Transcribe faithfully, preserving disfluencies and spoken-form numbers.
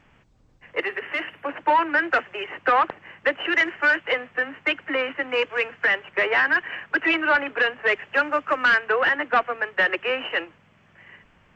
It is the fifth postponement of these talks that should in first instance take place in neighboring French Guyana between Ronnie Brunswick's jungle commando and a government delegation.